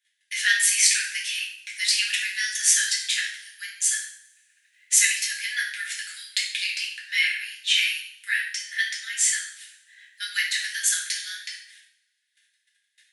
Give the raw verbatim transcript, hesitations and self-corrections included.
Fancy struck the king that he would rebuild a certain chapel at Windsor, so he took a number of the court, including Mary, Jane, Brandon, and myself, and went with us up to London.